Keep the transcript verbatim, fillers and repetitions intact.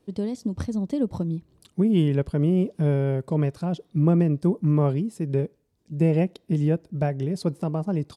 Je te laisse nous présenter le premier. Oui, le premier euh, court-métrage, Memento Mori, c'est de Derek Elliott Bagley. Soit dit en passant, les,